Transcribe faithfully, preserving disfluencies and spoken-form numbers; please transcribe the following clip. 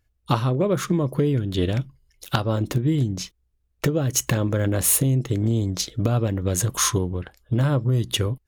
ahabwa abashuma kweyongyera abantu bingi tibakitambura na sente nyingi baba nibaza kushobora. Nahabwekyo